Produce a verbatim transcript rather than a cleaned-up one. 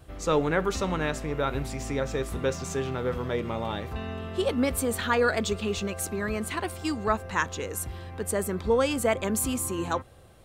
So whenever someone asks me about M C C, I say it's the best decision I've ever made in my life. He admits his higher education experience had a few rough patches, but says employees at M C C helped